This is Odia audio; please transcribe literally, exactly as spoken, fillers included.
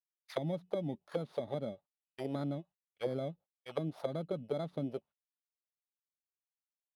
ସମସ୍ତ ମୁଖ୍ୟ ସହର ବିମାନ, ରେଳ ଏବଂ ସଡ଼କ ଦ୍ୱାରା ସଂଯୁକ୍ତ।